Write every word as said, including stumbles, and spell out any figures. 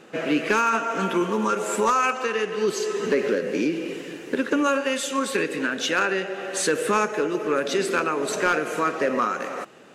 aplica într-un număr foarte redus de clădiri, pentru că nu are resursele financiare să facă lucrul acesta la o scară foarte mare.